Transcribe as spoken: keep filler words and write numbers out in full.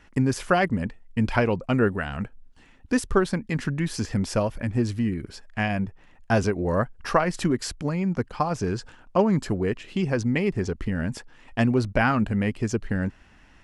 In this fragment, entitled Underground, this person introduces himself and his views, and, as it were, tries to explain the causes owing to which he has made his appearance and was bound to make his appearance.